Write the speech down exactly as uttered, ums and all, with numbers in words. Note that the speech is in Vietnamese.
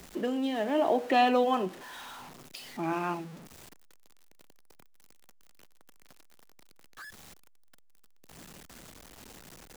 Đương nhiên là rất là ok luôn. Wow.